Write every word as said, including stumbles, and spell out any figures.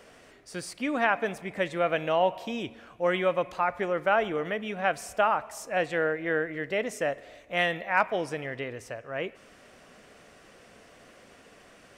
So skew happens because you have a null key, or you have a popular value, or maybe you have stocks as your, your, your data set and apples in your data set, right?